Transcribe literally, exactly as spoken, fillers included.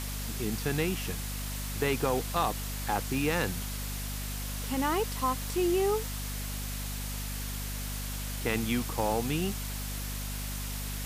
Intonation. They go up at the end. Can I talk to you? Can you call me?